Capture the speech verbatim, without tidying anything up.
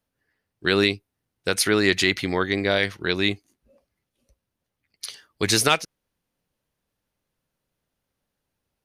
Really? That's really a J P Morgan guy? Really? Which is not